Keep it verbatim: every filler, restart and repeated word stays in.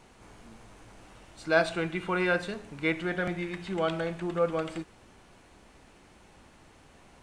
Slash twenty ফোরেই আছে। গেটওয়েটা আমি দিয়ে দিচ্ছি one nine two dot one six